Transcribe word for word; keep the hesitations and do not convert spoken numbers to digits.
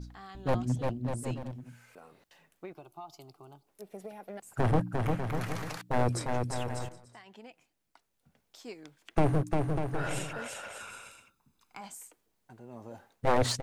And lastly, C. We've got a party in the corner. Because we have enough. Thank you, Nick. Q. S. And another.